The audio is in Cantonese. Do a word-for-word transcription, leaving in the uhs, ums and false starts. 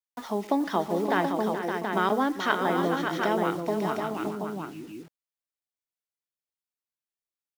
號風球好大風，馬灣柏麗路而家橫風橫雨。